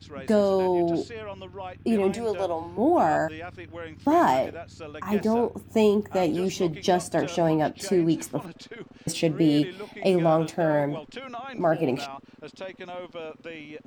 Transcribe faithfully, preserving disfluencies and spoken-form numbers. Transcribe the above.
go, you know, do a little more, but I don't think that you should just start showing up two weeks before. This should be a long-term marketing.